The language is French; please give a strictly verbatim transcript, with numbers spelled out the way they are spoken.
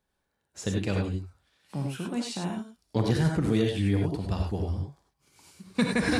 Salut Caroline. Bonjour Richard. On dirait un peu le voyage du héros, ton parcours, hein.